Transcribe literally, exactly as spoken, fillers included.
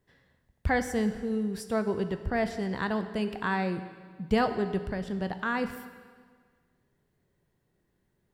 person who struggled with depression. I don't think I dealt with depression, but I